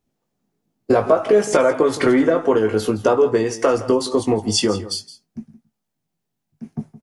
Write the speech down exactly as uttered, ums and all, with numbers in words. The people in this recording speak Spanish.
La patria estará construida por el resultado de estas dos cosmovisiones.